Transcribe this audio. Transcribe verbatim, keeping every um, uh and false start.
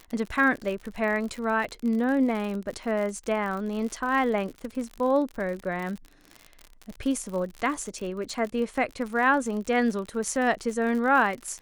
and apparently preparing to write no name but hers down the entire length of his ball program. A piece of audacity which had the effect of rousing Denzil to assert his own rights.